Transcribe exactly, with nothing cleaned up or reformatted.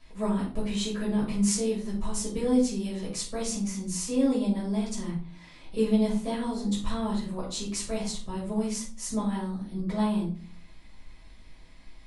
Right, because she could not conceive the possibility of expressing sincerely in a letter even a thousandth part of what she expressed by voice, smile, and glance.